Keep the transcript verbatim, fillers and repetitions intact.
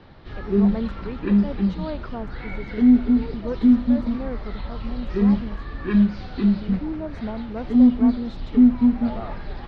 It was not men's frequent their joy Christ visited. He wrote his first miracle to help men's gladness. He who loves men loves their gladness too.